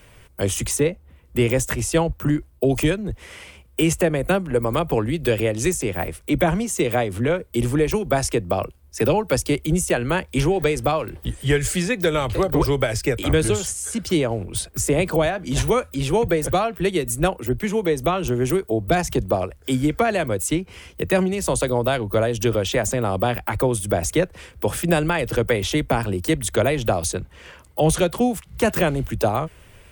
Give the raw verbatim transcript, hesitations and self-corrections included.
Un succès, des restrictions, plus aucune. Et c'était maintenant le moment pour lui de réaliser ses rêves. Et parmi ces rêves-là, il voulait jouer au basketball. C'est drôle parce qu'initialement, il jouait au baseball. Il a le physique de l'emploi pour oui. jouer au basket. Il mesure six pieds onze. C'est incroyable. Il jouait, il jouait au baseball, puis là, il a dit non, je ne veux plus jouer au baseball, je veux jouer au basketball. Et il n'est pas allé à moitié. Il a terminé son secondaire au Collège du Rocher à Saint-Lambert à cause du basket pour finalement être repêché par l'équipe du Collège Dawson. On se retrouve quatre années plus tard.